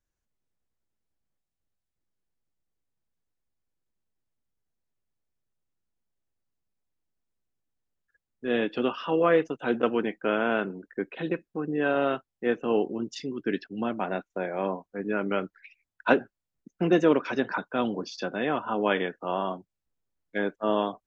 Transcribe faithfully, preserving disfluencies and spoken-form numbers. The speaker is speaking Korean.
네, 저도 하와이에서 살다 보니까 그 캘리포니아에서 온 친구들이 정말 많았어요. 왜냐하면 가- 상대적으로 가장 가까운 곳이잖아요, 하와이에서. 그래서